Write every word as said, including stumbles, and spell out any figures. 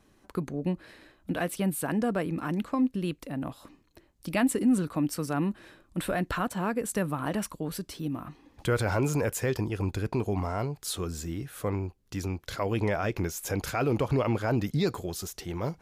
abgebogen. Und als Jens Sander bei ihm ankommt, lebt er noch. Die ganze Insel kommt zusammen und für ein paar Tage ist der Wal das große Thema. Dörte Hansen erzählt in ihrem dritten Roman Zur See von diesem traurigen Ereignis. Zentral und doch nur am Rande ihr großes Thema.